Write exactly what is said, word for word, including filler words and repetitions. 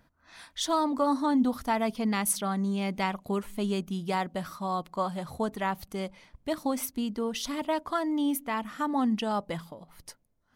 شامگاهان دخترک نصرانی در غرفه دیگر به خوابگاه خود رفته بخسبید و شرکان نیز در همانجا بخفت.